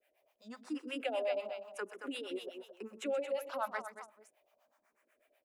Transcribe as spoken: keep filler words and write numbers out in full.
You keep me going, so please enjoy this conversation.